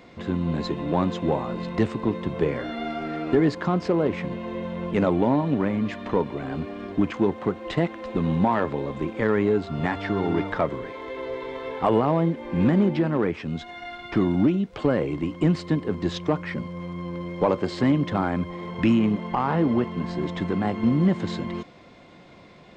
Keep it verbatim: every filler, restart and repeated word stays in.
As it once was, difficult to bear, there is consolation in a long-range program which will protect the marvel of the area's natural recovery, allowing many generations to replay the instant of destruction, while at the same time being eyewitnesses to the magnificent